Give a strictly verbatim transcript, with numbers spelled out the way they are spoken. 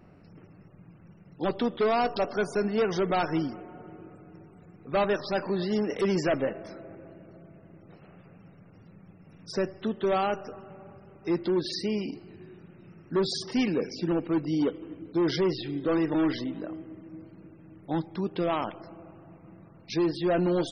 En toute hâte, la très sainte Vierge Marie va vers sa cousine Élisabeth. Cette toute hâte est aussi le style, si l'on peut dire, de Jésus dans l'Évangile. En toute hâte, Jésus annonce